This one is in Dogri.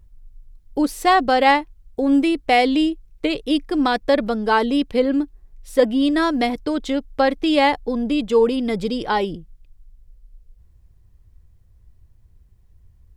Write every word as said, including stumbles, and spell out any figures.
उस्सै ब'रै उं'दी पैह्ली ते इकमात्तर बंगाली फिल्म सगीना महतो च परतियै उं'दी जोड़ी नजरी आई।